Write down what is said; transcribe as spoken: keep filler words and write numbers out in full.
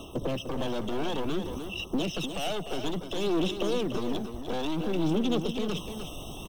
a classe trabalhadora, né? Nessas pautas, eles estão, eles estão, né? É, inclusive na questão das